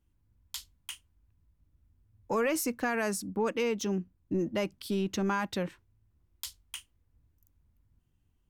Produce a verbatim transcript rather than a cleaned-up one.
O resi karas boɗejum ɗakki tumatir.